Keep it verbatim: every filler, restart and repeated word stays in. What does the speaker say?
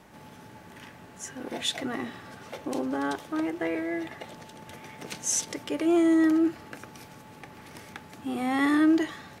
So we're just gonna hold that right there, stick it in, and